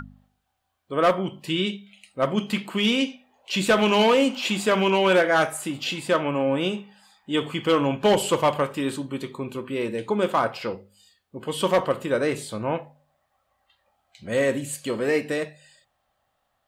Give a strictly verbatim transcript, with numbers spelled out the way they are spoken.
Dove la butti? La butti qui. Ci siamo noi, ci siamo noi ragazzi, ci siamo noi. Io qui però non posso far partire subito il contropiede. Come faccio? Lo posso far partire adesso, no? Beh, rischio, vedete?